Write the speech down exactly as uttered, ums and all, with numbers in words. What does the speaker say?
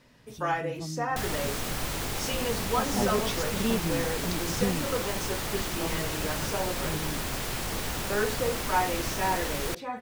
Friday, Saturday, seen as one celebration where the central events of Christianity are celebrated. Thursday, Friday, Saturday, which are